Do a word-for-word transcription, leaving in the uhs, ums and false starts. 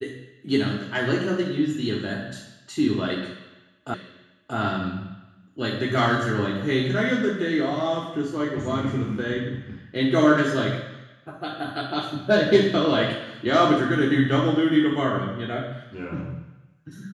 It you know, I like how they use the event to, like, uh, um, like, the guards are like, "Hey, can I get the day off just so I can watch the thing?" And guard is like, you know, like, "Yeah, but you're gonna do double duty tomorrow," you know?